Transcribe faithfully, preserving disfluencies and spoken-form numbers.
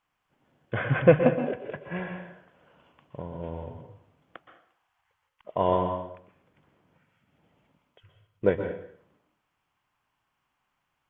어, 아, 네.